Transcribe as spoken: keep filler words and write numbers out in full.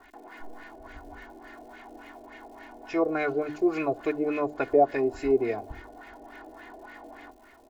черная жемчужина сто девяносто пятая серия.